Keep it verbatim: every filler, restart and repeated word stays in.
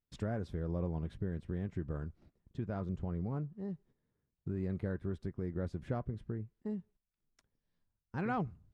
stratosphere, let alone experience re-entry burn. two thousand twenty-one, eh. The uncharacteristically aggressive shopping spree, eh. I don't know.